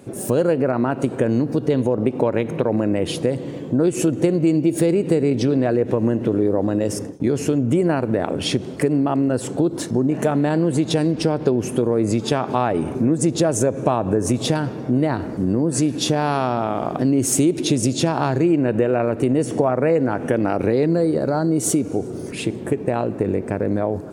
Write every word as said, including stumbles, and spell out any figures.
Fără gramatică nu putem vorbi corect românește. Noi suntem din diferite regiuni ale pământului românesc. Eu sunt din Ardeal și când m-am născut, bunica mea nu zicea niciodată usturoi, zicea ai. Nu zicea zăpadă, zicea nea. Nu zicea nisip, ci zicea arină, de la latinesc cu arena, că în arenă era nisipul. Și câte altele care mi-au